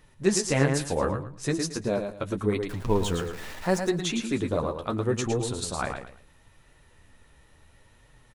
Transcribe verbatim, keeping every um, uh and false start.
This dance form, since the death of the great composer, has been chiefly developed on the virtuoso side.